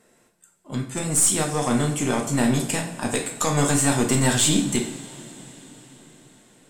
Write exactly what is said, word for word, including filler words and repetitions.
On peut ainsi avoir un onduleur dynamique avec comme réserve d'énergie des